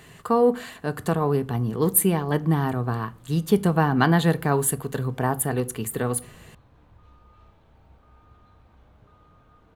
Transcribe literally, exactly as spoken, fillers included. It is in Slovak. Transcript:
ktorou je pani Lucia Lednárová Dítetová, manažérka úseku trhu práce a ľudských zdrojov.